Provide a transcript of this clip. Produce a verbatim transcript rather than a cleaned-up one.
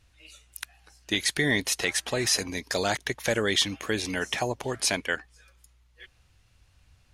The experience takes place in the Galactic Federation Prisoner Teleport Center.